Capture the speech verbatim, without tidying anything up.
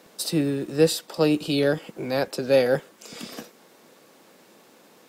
to this plate here and that to there.